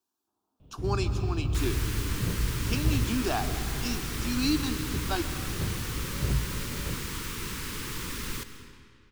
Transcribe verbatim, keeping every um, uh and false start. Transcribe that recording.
twenty twenty-two. Can you do that? Do you even, like,